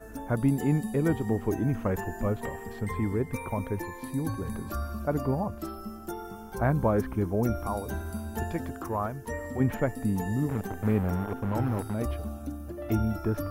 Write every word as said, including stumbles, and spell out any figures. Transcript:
had been ineligible for any faithful post office since he read the contents of sealed letters at a glance, and by his clairvoyant powers detected crime, or in fact the movement of men and the phenomena of nature at any distance.